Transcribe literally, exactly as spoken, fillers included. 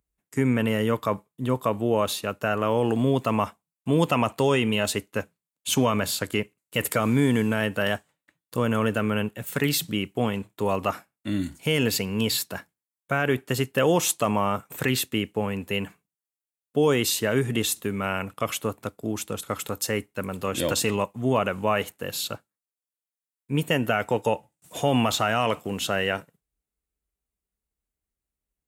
kymmeniä joka, joka vuosi ja täällä on ollut muutama, muutama toimija sitten Suomessakin, ketkä on myynyt näitä ja toinen oli tämmöinen Frisbee Point tuolta mm. Helsingistä. Päädyitte sitten ostamaan Frisbee Pointin pois ja yhdistymään kaksituhattakuusitoista kaksituhattaseitsemäntoista Joo. silloin vuoden vaihteessa. Miten tämä koko homma sai alkunsa ja